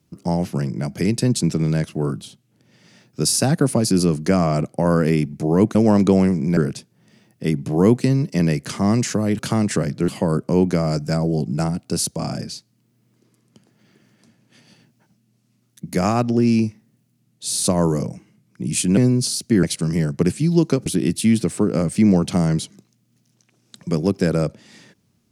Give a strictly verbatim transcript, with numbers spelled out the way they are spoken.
offering. Now pay attention to the next words. The sacrifices of God are a broken, where I'm going near it, a broken and a contrite, contrite their heart, O God, thou wilt not despise. Godly sorrow. You should know in spirit from here, but if you look up, it's used a, a few more times, but look that up.